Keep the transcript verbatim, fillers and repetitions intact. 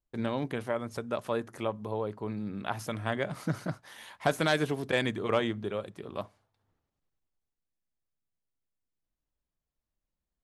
ان ممكن فعلا تصدق فايت كلاب هو يكون احسن حاجة. حاسس ان عايز اشوفه تاني دي قريب دلوقتي والله.